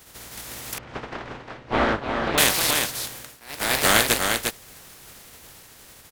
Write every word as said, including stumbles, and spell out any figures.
Plants, plants. Alright, alright, alright.